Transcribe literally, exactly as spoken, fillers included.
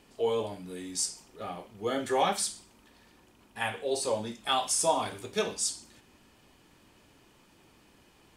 oil on these uh, worm drives and also on the outside of the pillars.